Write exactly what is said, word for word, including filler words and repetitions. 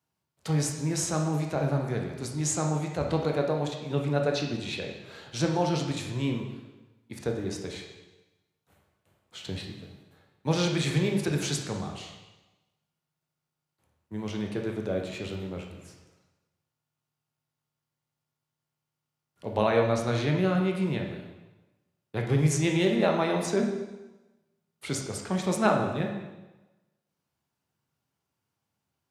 To jest niesamowita Ewangelia, to jest niesamowita dobra wiadomość i nowina dla Ciebie dzisiaj, że możesz być w Nim i wtedy jesteś szczęśliwy. Możesz być w Nim i wtedy wszystko masz. Mimo że niekiedy wydaje Ci się, że nie masz nic. Obalają nas na ziemię, a nie giniemy. Jakby nic nie mieli, a mający wszystko. Skądś to znamy, nie?